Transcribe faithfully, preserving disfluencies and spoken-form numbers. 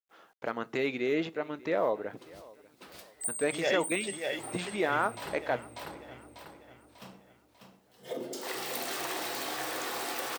para manter a igreja e para manter a obra. Tanto é que e se aí, alguém aí, desviar, é caduco.